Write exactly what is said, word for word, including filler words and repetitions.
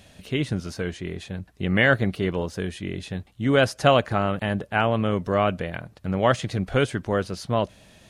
Communications Association, the American Cable Association, U S Telecom, and Alamo Broadband. And the Washington Post reports a small